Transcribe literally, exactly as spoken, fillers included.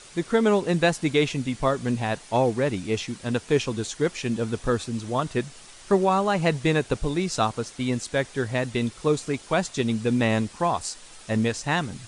The Criminal Investigation Department had already issued an official description of the persons wanted, for while I had been at the police office, the inspector had been closely questioning the man Cross and Miss Hammond.